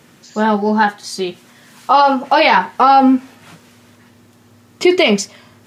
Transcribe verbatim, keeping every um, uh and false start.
Well, we'll have to see. Um, oh yeah, um, two things.